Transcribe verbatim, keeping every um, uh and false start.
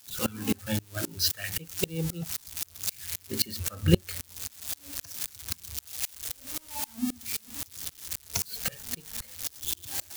So I will define one static variable which is public. Static